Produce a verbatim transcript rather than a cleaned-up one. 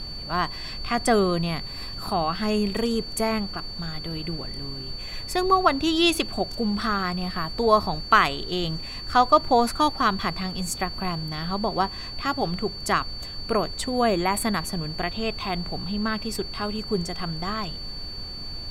ว่าถ้าเจอเนี่ยขอให้รีบแจ้งกลับมาโดยด่วนเลยซึ่งเมื่อวันที่ยี่สิบหกกุมภาเนี่ยค่ะตัวของป่ายเองเขาก็โพสต์ข้อความผ่านทาง Instagram นะเขาบอกว่าถ้าผมถูกจับโปรดช่วยและสนับสนุนประเทศแทนผมให้มากที่สุดเท่าที่คุณจะทำได้